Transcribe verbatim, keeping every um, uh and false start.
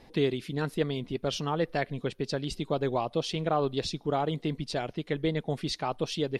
poteri, finanziamenti e personale tecnico e specialistico adeguato sia in grado di assicurare in tempi certi che il bene confiscato sia definitivamente